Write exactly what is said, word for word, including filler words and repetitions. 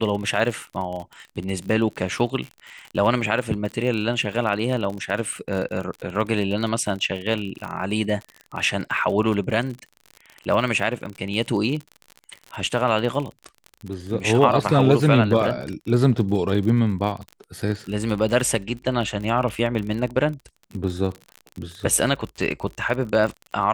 لو مش عارف، ما هو بالنسبه له كشغل، لو انا مش عارف الماتيريال اللي انا شغال عليها، لو مش عارف آه، الر- الراجل اللي انا مثلا شغال عليه ده عشان احوله لبراند، لو انا مش عارف امكانياته ايه هشتغل عليه غلط، بالظبط، مش هو هعرف اصلا احوله لازم فعلا يبقى، لبراند. لازم تبقوا قريبين من بعض اساسا. لازم يبقى دارسك جدا عشان يعرف يعمل منك براند. بالظبط بالظبط. بس انا كنت كنت حابب بقى اعرف